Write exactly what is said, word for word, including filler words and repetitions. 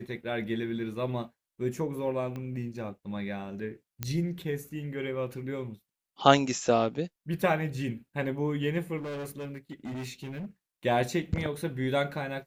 tekrar gelebiliriz ama böyle çok zorlandım deyince aklıma geldi. Cin kestiğin görevi hatırlıyor musun? Hangisi abi? Bir tane cin. Hani bu Yennefer'la arasındaki ilişkinin gerçek mi yoksa büyüden kaynaklı